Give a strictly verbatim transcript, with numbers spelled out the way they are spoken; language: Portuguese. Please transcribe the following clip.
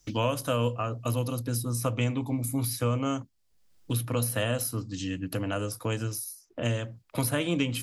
gosta a- as outras pessoas sabendo como funciona os processos de determinadas coisas, é, conseguem